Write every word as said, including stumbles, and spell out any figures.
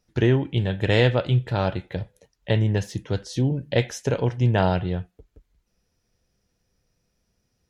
Priu ina greva incarica, en ina situaziun extraordinaria.